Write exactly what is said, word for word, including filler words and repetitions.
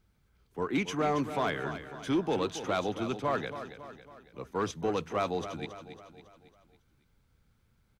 For each round fired, two bullets travel to the target. The first bullet travels to the...